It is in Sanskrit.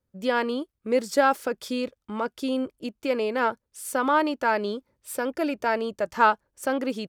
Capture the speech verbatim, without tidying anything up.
खाद्यानि मिर्ज़ा ऴखीर् मकीन् इत्यनेन समानीतानि, सङ्कलितानि तथा सङ्गृहीतानि।